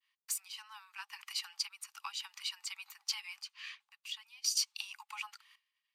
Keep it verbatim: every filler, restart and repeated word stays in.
wzniesionym w latach tysiąc dziewięćset ósmym do tysiąc dziewięćset dziewiątego, by przenieść i uporządkować